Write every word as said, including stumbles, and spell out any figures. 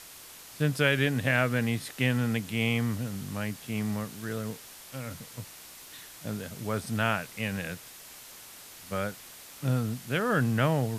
since I didn't have any skin in the game and my team really uh, was not in it, but uh, there are no